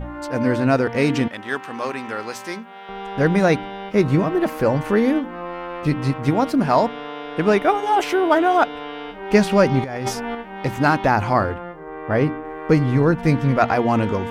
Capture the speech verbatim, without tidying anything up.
and there's another agent and you're promoting their listing, they're gonna be like, hey, do you want me to film for you? Do, do, do you want some help? They'd be like, oh, no, sure, why not? Guess what, you guys? It's not that hard, right? But you're thinking about, I want to go